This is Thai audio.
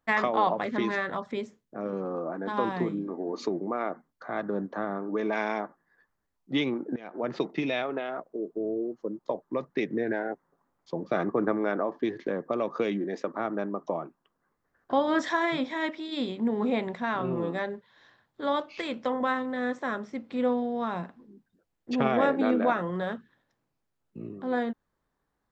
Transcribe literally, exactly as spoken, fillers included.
การเข้าออกไปออฟฟิศทำงานออฟฟิศเอออันนั้ใช่นต้นทุนโอ้โหสูงมากค่าเดินทางเวลายิ่งเนี่ยวันศุกร์ที่แล้วนะโอ้โหฝนตกรถติดเนี่ยนะสงสารคนทำงานออฟฟิศเลยเพราะเราเคยอยู่ในสภาพนั้นมาก่อนโอ้ใช่ใช่พี่หนูเห็นข่าวอือยู่เหมือนกันมรถติดตรงบางนาสามสิบกิโลอ่ะหนูใช่ว่ามีนั่นแหละหวังนะอืมอะไร